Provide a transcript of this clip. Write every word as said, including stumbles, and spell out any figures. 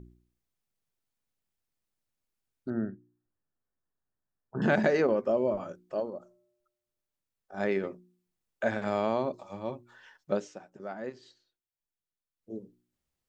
إمم. أيوه طبعًا، طبعًا. أيوه. آه، آه. بس هتبقى عايش إمم.